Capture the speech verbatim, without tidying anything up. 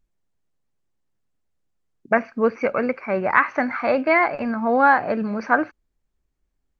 بس بصي اقولك حاجة، احسن حاجة ان هو المسلسل